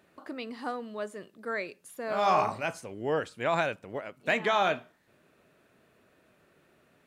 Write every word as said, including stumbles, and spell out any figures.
Welcoming home wasn't great, so... Oh, that's the worst. We all had it the worst. Thank yeah. God.